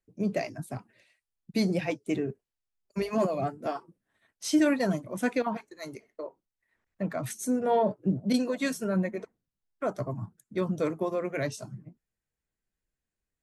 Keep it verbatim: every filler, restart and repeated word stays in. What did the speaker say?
みたいなさ、瓶に入ってる飲み物があんだ。シードルじゃないの。お酒は入ってないんだけど、なんか普通のリンゴジュースなんだけど、いくらだったかな？ よん ドル、ごドルぐらいしたのね。